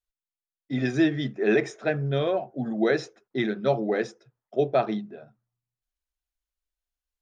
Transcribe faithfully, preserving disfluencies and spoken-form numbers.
Ils évitent l'extrême nord ou l'ouest et le nord-ouest, trop arides.